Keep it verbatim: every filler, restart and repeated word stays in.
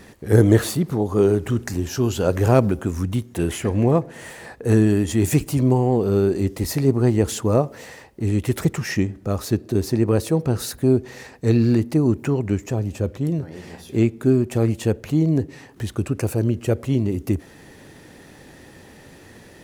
Euh, merci pour euh, toutes les choses agréables que vous dites euh, sur moi. Euh, j'ai effectivement euh, été célébré hier soir et j'ai été très touché par cette célébration parce qu'elle était autour de Charlie Chaplin, oui, et que Charlie Chaplin, puisque toute la famille Chaplin était